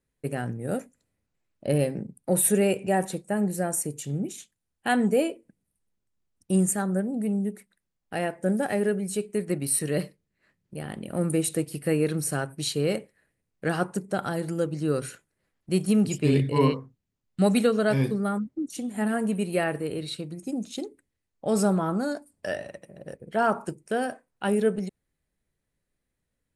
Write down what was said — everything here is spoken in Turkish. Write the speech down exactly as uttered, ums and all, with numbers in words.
gelmiyor. Ee, o süre gerçekten güzel seçilmiş. Hem de insanların günlük hayatlarında ayırabilecekleri de bir süre. Yani on beş dakika, yarım saat bir şeye rahatlıkla ayrılabiliyor. Dediğim gibi Üstelik e, bu, mobil olarak evet, kullandığın için herhangi bir yerde erişebildiğin için o zamanı e, rahatlıkla ayırabiliyorsun.